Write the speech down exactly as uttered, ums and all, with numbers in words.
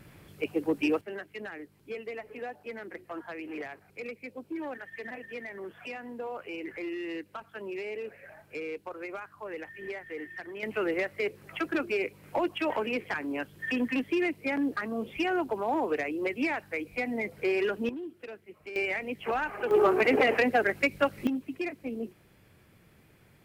Ejecutivo es el nacional y el de la ciudad tienen responsabilidad. El Ejecutivo Nacional viene anunciando el, el paso a nivel eh, por debajo de las vías del Sarmiento desde hace, yo creo que ocho o diez años. Inclusive se han anunciado como obra inmediata y se han, eh, los ministros este, han hecho actos y conferencias de prensa al respecto, y ni siquiera se inició.